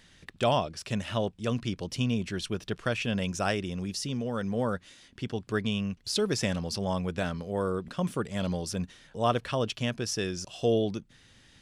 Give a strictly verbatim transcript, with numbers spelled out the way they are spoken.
Dogs can help young people, teenagers with depression and anxiety, and we've seen more and more people bringing service animals along with them or comfort animals. And a lot of college campuses hold